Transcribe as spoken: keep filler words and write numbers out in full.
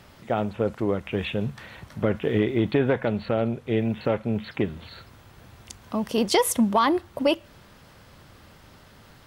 answer to attrition, but it is a concern in certain skills. Okay, just one quick